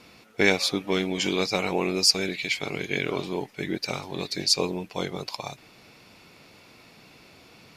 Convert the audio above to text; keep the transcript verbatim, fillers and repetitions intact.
وی افزود: با این وجود قطر همانند سایر کشورهای غیر عضو اوپک به تعهدات این سازمان پایبند خواهد ماند.